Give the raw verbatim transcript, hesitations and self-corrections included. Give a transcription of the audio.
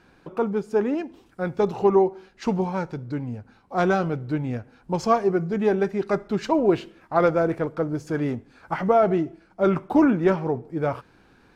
القلب السليم أن تدخلوا شبهات الدنيا، آلام الدنيا، مصائب الدنيا التي قد تشوش على ذلك القلب السليم. أحبابي، الكل يهرب إذا